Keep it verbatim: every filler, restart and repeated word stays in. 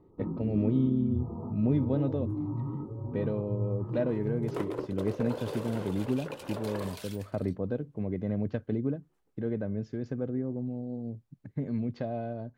Es como muy, muy bueno todo. Pero claro, yo creo que si, si lo hubiesen hecho así como película, tipo, no sé, pues, Harry Potter, como que tiene muchas películas, creo que también se hubiese perdido como mucha,